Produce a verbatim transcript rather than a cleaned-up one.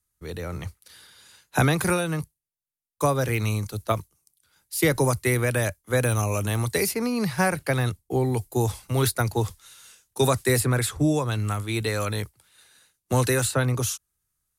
videon, niin hämeenkyröläinen kaveri, niin tota, siellä kuvattiin veden, veden alla, niin, mutta ei se niin härkänen ollut, kun muistan, kun kuvattiin esimerkiksi Huomenna video, niin me oltiin jossain niin kuin